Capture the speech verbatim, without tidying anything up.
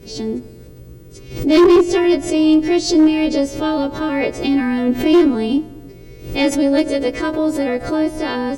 Then we started seeing Christian marriages fall apart in our own family as we looked at the couples that are close to us